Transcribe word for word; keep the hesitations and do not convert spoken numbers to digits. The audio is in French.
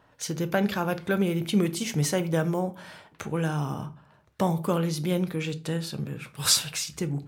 C'était pas une cravate clone, il y avait des petits motifs, mais ça, évidemment, pour la pas encore lesbienne que j'étais, ça me, je pense, m'excitait beaucoup.